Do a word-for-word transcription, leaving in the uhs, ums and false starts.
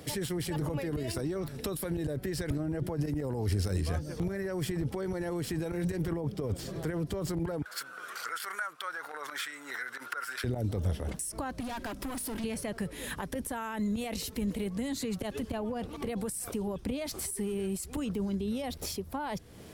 Și ușit de copilul ăsta. Eu, tot familia Pisăr, nu ne pot de eu la ușit aici. Mâine a ușit de poi, mâine a ușit de noi, dăm pe loc tot. Trebuie tot să îmblăm. Răsturnăm tot de acolo, și negre, din părți și lan tot așa. Scoate ea ca posturile astea, că atâția ani mergi printre dânsi și de atâtea ori trebuie să te oprești, să-i spui de unde ești și faci.